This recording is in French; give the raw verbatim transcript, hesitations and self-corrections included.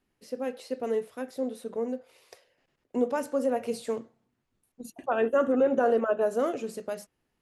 Je sais pas, tu sais, pendant une fraction de seconde, ne pas se poser la question. Tu sais, par exemple, même dans les magasins, je sais pas si